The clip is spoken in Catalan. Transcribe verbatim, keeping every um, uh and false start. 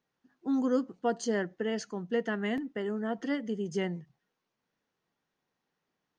Un grup pot ser pres completament per un altre dirigent.